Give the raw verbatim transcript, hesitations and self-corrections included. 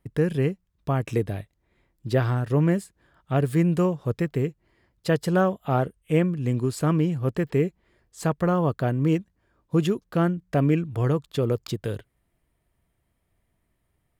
ᱪᱤᱛᱟᱹᱨ ᱨᱮ ᱯᱟᱴᱷ ᱞᱮᱫᱟᱭ, ᱡᱟᱦᱟᱸ ᱨᱚᱢᱮᱥ ᱚᱨᱵᱤᱱᱫᱚ ᱦᱚᱛᱮᱛᱮ ᱪᱟᱪᱞᱟᱣ ᱟᱨ ᱮᱢ ᱞᱤᱸᱜᱩᱥᱟᱢᱤ ᱦᱚᱛᱮᱛᱮ ᱥᱟᱯᱲᱟᱣ ᱟᱠᱟᱱ ᱢᱤᱫ ᱦᱩᱡᱩᱜᱠᱟᱱ ᱛᱟᱢᱤᱞ ᱵᱷᱚᱲᱚᱠ ᱪᱚᱞᱚᱛ ᱪᱤᱛᱟᱹᱨ ᱾